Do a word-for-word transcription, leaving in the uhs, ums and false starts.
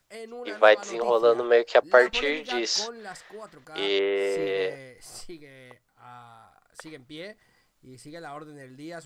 E vai desenrolando meio que a partir disso. E... Sigue, sigue, uh, sigue en pie y sigue la orden del día.